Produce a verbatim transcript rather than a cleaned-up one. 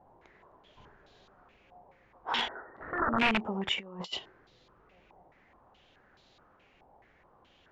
У меня не получилось.